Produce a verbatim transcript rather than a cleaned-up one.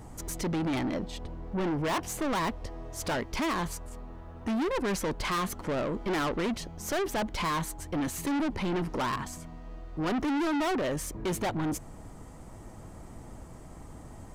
to be managed. When reps select Start Tasks, the universal task flow in Outreach serves up tasks in a single pane of glass. One thing you'll notice is that when